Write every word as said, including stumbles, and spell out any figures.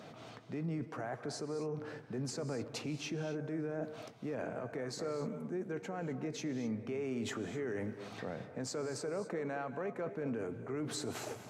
Didn't you practice a little? Didn't somebody teach you how to do that? Yeah, okay, so they're trying to get you to engage with hearing. Right. And so they said, okay, now break up into groups of